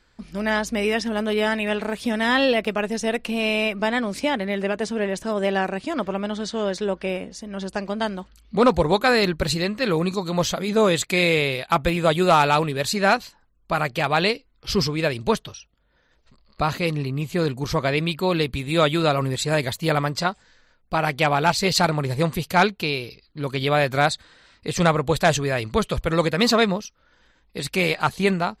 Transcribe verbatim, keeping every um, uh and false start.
Unas medidas, hablando ya a nivel regional, que parece ser que van a anunciar en el debate sobre el estado de la región, o por lo menos eso es lo que nos están contando. Bueno, por boca del presidente, lo único que hemos sabido es que ha pedido ayuda a la universidad para que avale su subida de impuestos. Paje, en el inicio del curso académico, le pidió ayuda a la Universidad de Castilla-La Mancha para que avalase esa armonización fiscal que lo que lleva detrás es una propuesta de subida de impuestos. Pero lo que también sabemos es que Hacienda